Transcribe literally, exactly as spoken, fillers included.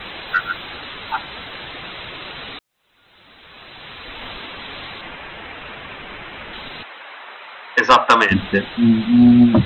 Esattamente. Mm-hmm.